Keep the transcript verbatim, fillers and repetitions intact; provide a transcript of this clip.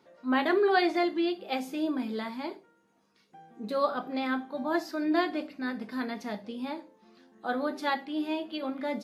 madam लोइजल भी एक ऐसी ही महिला है जो अपने आप को बहुत सुंदर दिखना दिखाना चाहती है और वो चाहती हैं कि उनका